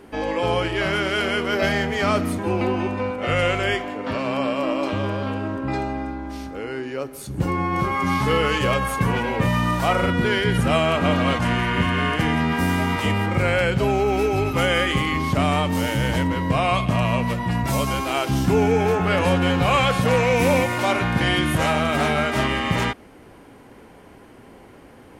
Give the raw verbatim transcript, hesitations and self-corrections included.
והם יצאו אלי קרב, שיצאו, שיצאו פרטיזנים, נפרדו וישבם באב, עוד נשוב ועוד נשוב פרטיזנים.